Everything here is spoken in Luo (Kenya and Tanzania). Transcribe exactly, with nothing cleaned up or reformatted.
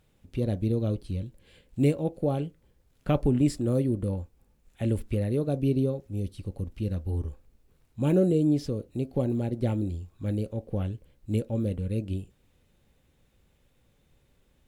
piero abiriyo gauchiel ne okwal ka polis noyudo eluf piero ariyo gabiriyo mia ochiko kod piero aboro. Mano ne nyiso ni kwan mar jamni mane okwal ne omedore gi